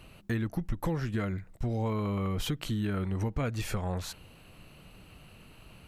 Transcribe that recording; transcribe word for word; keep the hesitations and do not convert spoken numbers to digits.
et le couple conjugal, pour euh, ceux qui euh, ne voient pas la différence.